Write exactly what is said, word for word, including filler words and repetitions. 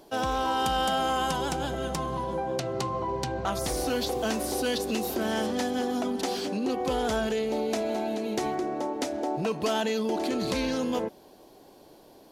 I've searched and searched and found nobody, nobody who can heal my